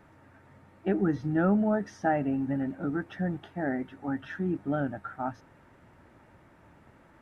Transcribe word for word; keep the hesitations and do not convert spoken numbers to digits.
It was no more exciting than an overturned carriage or a tree blown across it.